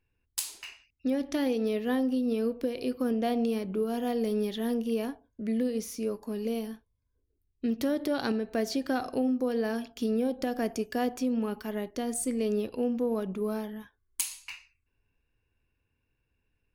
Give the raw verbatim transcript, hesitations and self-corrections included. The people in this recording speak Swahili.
Nyota yenye rangi nyeupe iko ndani ya duara lenye rangi ya bluu isiyokolea. Mtoto amepachika umbo la kinyota katikati mwa karatasi lenye umbo wa duara.